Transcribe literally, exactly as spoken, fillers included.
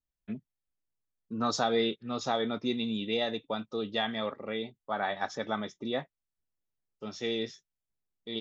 No sabe, no sabe, no tiene ni idea de cuánto ya me ahorré para hacer la maestría. Entonces,